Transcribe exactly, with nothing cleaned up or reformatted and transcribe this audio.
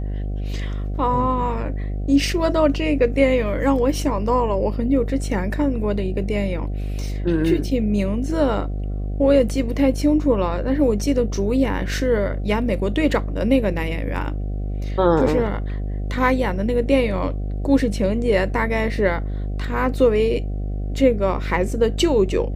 啊，你说到这个电影，让我想到了我很久之前看过的一个电影，嗯、具体名字我也记不太清楚了，但是我记得主演是演美国队长的那个男演员，嗯、就是他演的那个电影故事情节大概是他作为这个孩子的舅舅，